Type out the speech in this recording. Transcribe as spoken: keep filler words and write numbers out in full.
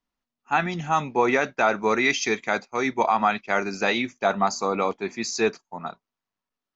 همین هم باید دربارهی شرکتهایی با عملکرد ضعیف در مسائل عاطفی صدق کند.